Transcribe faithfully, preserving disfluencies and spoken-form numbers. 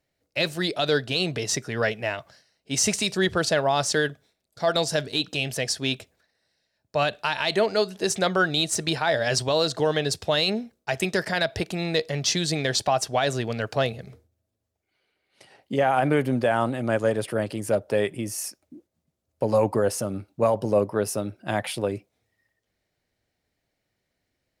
every other game basically right now. He's sixty-three percent rostered. Cardinals have eight games next week. But I, I don't know that this number needs to be higher. As well as Gorman is playing, I think they're kind of picking and choosing their spots wisely when they're playing him. Yeah, I moved him down in my latest rankings update. He's below Grissom, well below Grissom, actually.